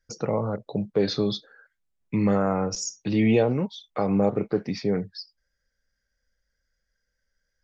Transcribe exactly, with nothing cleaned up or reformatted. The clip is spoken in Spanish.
trabajar con pesos más livianos a más repeticiones.